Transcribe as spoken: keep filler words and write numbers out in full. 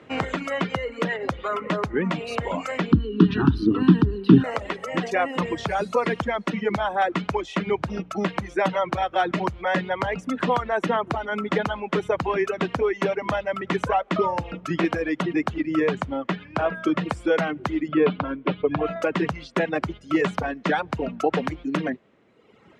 Remix by کفم و شلوار کم توی محل ماشین و بوب بوب میزنم بغل مطمئنم عکس میخوان ازم فنان میگنم اون پس وایرال توی یار منم میگه سب کن دیگه داره کیده کیری اسمم هفتو دوست دارم کیریه من دفعه مثبت هیچده نه بی تی اس من جمع کن بابا میدونی من